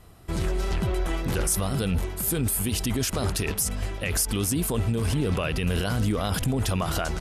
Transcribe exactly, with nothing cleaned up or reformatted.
Das waren fünf wichtige Spartipps, exklusiv und nur hier bei den Radio acht Muntermachern.